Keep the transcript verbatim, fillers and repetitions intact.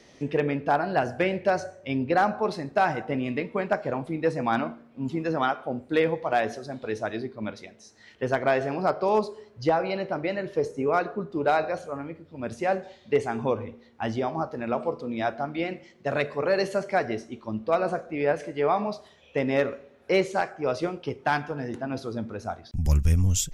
incrementaran las ventas en gran porcentaje, teniendo en cuenta que era un fin de semana, un fin de semana complejo para estos empresarios y comerciantes. Les agradecemos a todos. Ya viene también el Festival Cultural, Gastronómico y Comercial de San Jorge. Allí vamos a tener la oportunidad también de recorrer estas calles y con todas las actividades que llevamos, tener esa activación que tanto necesitan nuestros empresarios. Volvemos